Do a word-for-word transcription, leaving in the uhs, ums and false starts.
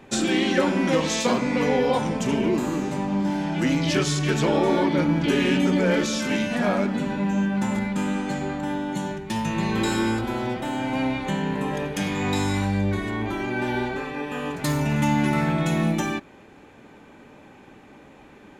The younger son on tour, we just get on and play the best we can.